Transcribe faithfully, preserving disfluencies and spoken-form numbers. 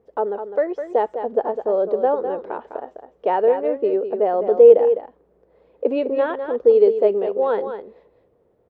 On the first step of the S L O development process, gather and review available data. If you have not completed segment one,